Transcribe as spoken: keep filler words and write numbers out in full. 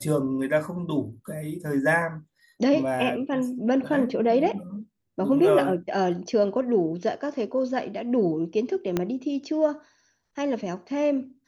trường người ta không đủ cái thời gian Đấy, và em băn băn khoăn đấy. chỗ đấy đấy. Đúng, Và không đúng biết là rồi. ở ở trường có đủ dạy các thầy cô dạy đã đủ kiến thức để mà đi thi chưa, hay là phải học thêm.